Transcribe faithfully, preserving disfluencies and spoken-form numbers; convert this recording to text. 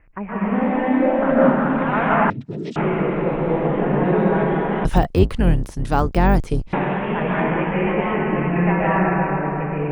of her ignorance and vulgarity.